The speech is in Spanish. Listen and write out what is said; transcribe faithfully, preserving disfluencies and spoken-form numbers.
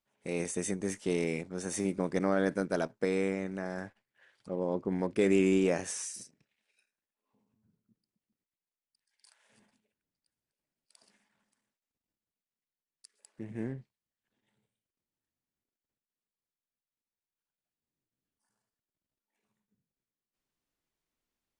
Este, sientes que, pues así, como que no vale tanta la pena, o como que dirías. Ujú.